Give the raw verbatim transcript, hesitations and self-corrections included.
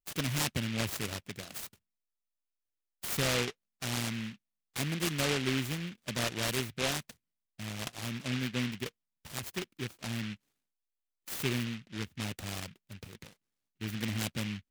going to happen unless they have the guts. So um, I'm under no illusion about writer's block. Uh, I'm only going to get past it if I'm sitting with my pad and paper. It isn't going to happen